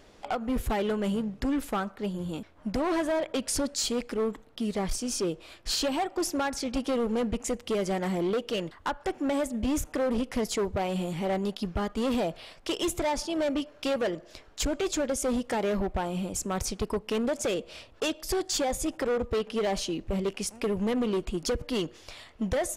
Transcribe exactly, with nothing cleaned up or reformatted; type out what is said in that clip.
अब भी फाइलों में ही धूल फांक रही हैं। दो हज़ार एक सौ छह करोड़ की राशि से शहर को स्मार्ट सिटी के रूप में विकसित किया जाना है, लेकिन अब तक महज बीस करोड़ ही खर्च हो पाए हैं। हैरानी की बात यह है कि इस राशि में भी केवल छोटे छोटे से ही कार्य हो पाए हैं। स्मार्ट सिटी को केंद्र से एक सौ छियासी करोड़ रुपए की राशि पहली किस्त के रूप में मिली थी, जबकि दस